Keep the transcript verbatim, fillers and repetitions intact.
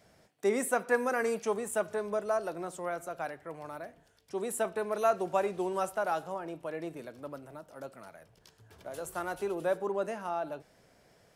तेवीस सप्टेंबर आणि चोवीस सप्टेंबरला लग्न सोहळ्याचा कार्यक्रम होणार आहे। चोवीस सप्टेंबरला दुपारी दोन वाजता राघव आणि परिणीती लग्नबंधनात अडकणार आहेत। राजस्थानातील उदयपूरमध्ये हा लग्न